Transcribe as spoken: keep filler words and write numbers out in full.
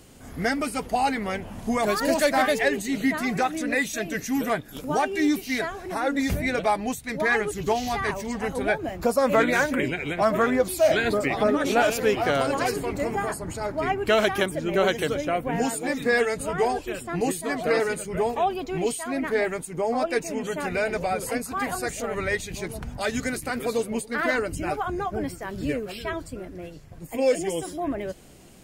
Members of Parliament who have forced that L G B T indoctrination to children. What do you feel? How do you feel about Muslim parents who don't want their children to learn? Because I'm very angry. I'm very upset. Let us speak. Let us speak. Go ahead, Kim. Go ahead, Kim. Muslim parents who don't. Muslim parents who don't. Muslim parents who don't want their children to learn about sensitive sexual relationships. Are you going to stand for those Muslim parents now? You know what? I'm not going to stand. You shouting at me. The floor is yours.